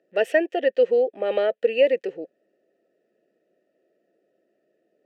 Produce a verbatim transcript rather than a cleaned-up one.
वसन्तऋतुः मम प्रियऋतुः।